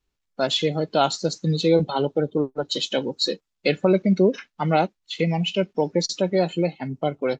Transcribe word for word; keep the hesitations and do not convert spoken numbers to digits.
বা সে হয়তো আস্তে আস্তে নিজেকে ভালো করে তোলার চেষ্টা করছে। এর ফলে কিন্তু আমরা সেই মানুষটার প্রোগ্রেসটাকে আসলে হ্যাম্পার করে